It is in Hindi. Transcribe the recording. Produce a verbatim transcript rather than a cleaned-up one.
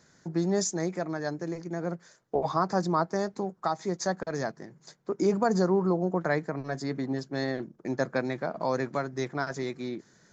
बिजनेस नहीं करना जानते, लेकिन अगर वो हाथ आजमाते हैं तो काफी अच्छा कर जाते हैं। तो एक बार जरूर लोगों को ट्राई करना चाहिए बिजनेस में इंटर करने का, और एक बार देखना चाहिए कि